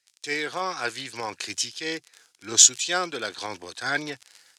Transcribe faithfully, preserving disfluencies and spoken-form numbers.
Téhéran a vivement critiqué le soutien de la Grande-Bretagne